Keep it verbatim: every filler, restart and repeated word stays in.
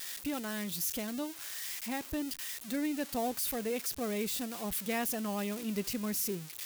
espionage scandal happened during the talks for the exploration of gas and oil in the Timor Sea.